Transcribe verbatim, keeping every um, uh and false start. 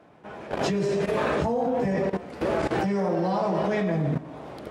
just hope that there are a lot of women